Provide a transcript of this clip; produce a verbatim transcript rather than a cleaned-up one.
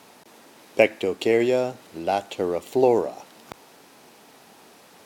Pectocarya lateriflora.